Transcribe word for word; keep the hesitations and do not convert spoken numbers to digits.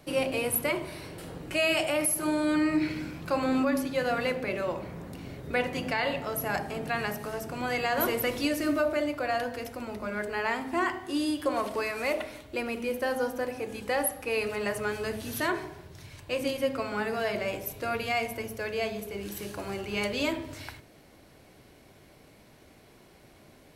Sigue este, que es un como un bolsillo doble, pero vertical, o sea, entran las cosas como de lado. Entonces aquí usé un papel decorado que es como color naranja y como pueden ver le metí estas dos tarjetitas que me las mandó Kisa. Ese dice como algo de la historia, esta historia, y este dice como el día a día.